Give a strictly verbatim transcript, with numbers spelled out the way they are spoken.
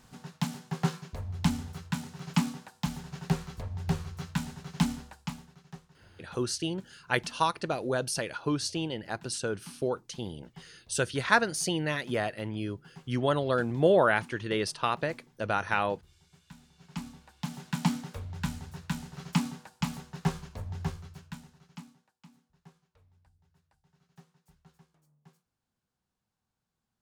Hosting. I talked about website hosting in episode fourteen. So if you haven't seen that yet and you you want to learn more after today's topic about how